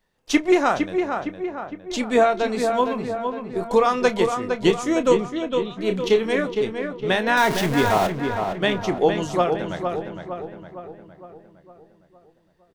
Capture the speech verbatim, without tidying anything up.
Cibihane. Cibihane. Cibihane. Cibihadan isim olur mu? Kur'an'da geçiyor. Geçiyor da diye bir kelime yok ki. Menakibihane. Menkib, omuzlar demek.